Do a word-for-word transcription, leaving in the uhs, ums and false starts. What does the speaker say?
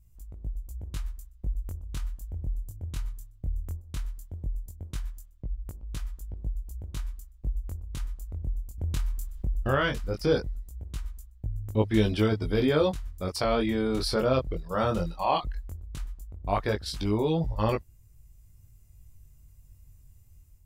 Alright, that's it. Hope you enjoyed the video. That's how you set up and run an Awk, AWK X Dual on a